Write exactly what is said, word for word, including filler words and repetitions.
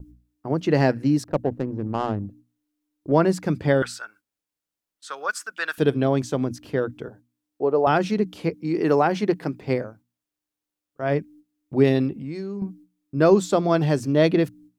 I want you to have these couple things in mind. One is comparison. So what's the benefit of knowing someone's character? Well, it allows you to it allows you to compare, right? When you know someone has negative